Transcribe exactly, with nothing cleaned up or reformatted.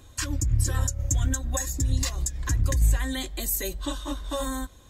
Two to wanna wax me up. I go silent and say ha ha ha.